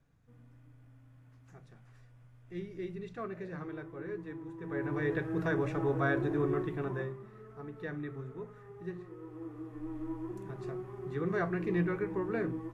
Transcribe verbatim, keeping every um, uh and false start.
আচ্ছা, এই এই জিনিসটা অনেকে ঝামেলা করে যে বুঝতে পারে না ভাই এটা কোথায় বসাবো, বায়ার যদি অন্য ঠিকানা দেয় আমি কেমনে বুঝবো। এই যে আচ্ছা জীবন ভাই, আপনার কি নেটওয়ার্কের প্রবলেম?